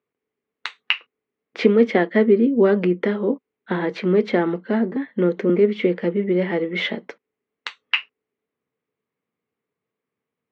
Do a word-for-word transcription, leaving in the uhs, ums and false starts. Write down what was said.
kimwe kya kabiri wagitaho aha kimwe kya mukaaga nootunga ebicweka bibiri ahari bishatu.